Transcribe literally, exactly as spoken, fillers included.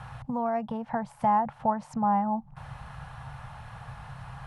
Laura gave her sad, forced smile.